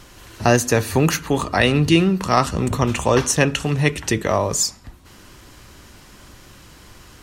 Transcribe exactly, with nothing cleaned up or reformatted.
Als der Funkspruch einging, brach im Kontrollzentrum Hektik aus.